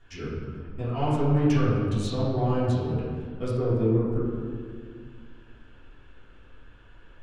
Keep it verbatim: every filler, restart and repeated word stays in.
and often returning to some lines of it as though they were